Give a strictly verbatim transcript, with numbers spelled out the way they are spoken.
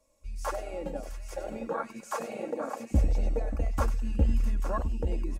He's saying though, tell me why he's saying though. She got that cookie even broke niggas